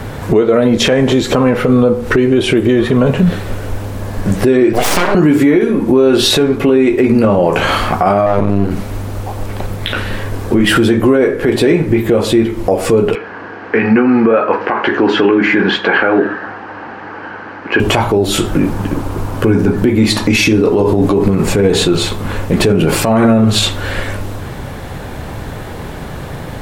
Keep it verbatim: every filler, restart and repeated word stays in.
Were there any changes coming from the previous reviews you mentioned? The fan review was simply ignored, um, which was a great pity because it offered a number of practical solutions to help to tackle probably the biggest issue that local government faces in terms of finance,